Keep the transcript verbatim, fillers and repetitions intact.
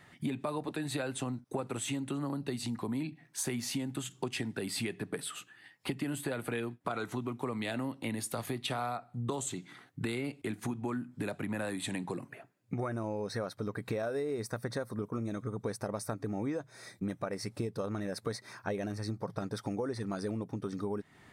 y el pago potencial son cuatrocientos noventa y cinco mil seiscientos ochenta y siete pesos. ¿Qué tiene usted, Alfredo, para el fútbol colombiano en esta fecha doce del fútbol de la primera división en Colombia? Bueno, Sebas, pues lo que queda de esta fecha de fútbol colombiano creo que puede estar bastante movida. Me parece que de todas maneras pues hay ganancias importantes con goles, el más de uno punto cinco goles.